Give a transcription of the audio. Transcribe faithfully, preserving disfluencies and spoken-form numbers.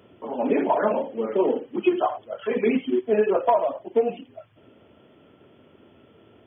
我没保证我，我说我不去找去，所以媒体对这个报道不公平的。